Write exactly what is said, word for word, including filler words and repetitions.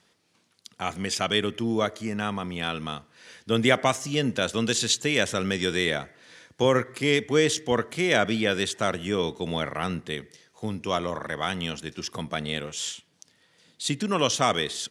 Hazme saber, oh tú, a quien ama mi alma, donde apacientas, donde sesteas al mediodía. ¿Por qué, pues, por qué había de estar yo como errante junto a los rebaños de tus compañeros? Si tú no lo sabes,